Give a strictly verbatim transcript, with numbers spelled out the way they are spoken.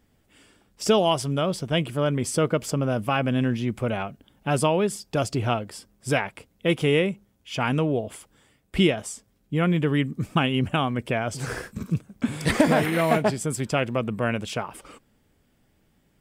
Still awesome, though, so thank you for letting me soak up some of that vibe and energy you put out. As always, Dusty hugs. Zach, a k a. Shine the Wolf. P S. You don't need to read my email on the cast. No, you don't want to since we talked about the burn at the shop.